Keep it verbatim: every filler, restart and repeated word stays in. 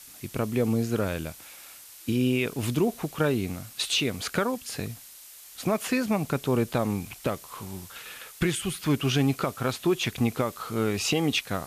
и проблемы Израиля. И вдруг Украина. С чем? С коррупцией? С нацизмом, который там так присутствует уже не как росточек, не как семечко,